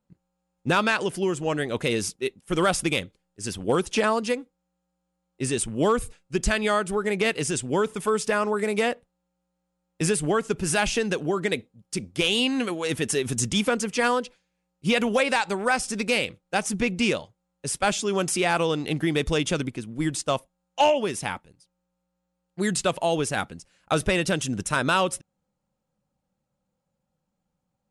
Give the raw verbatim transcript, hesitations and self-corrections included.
Now Matt LaFleur is wondering, okay, is it, for the rest of the game, is this worth challenging? Is this worth the ten yards we're going to get? Is this worth the first down we're going to get? Is this worth the possession that we're going to to gain if it's, if it's a defensive challenge? He had to weigh that the rest of the game. That's a big deal, especially when Seattle and, and Green Bay play each other, because weird stuff always happens. Weird stuff always happens. I was paying attention to the timeouts.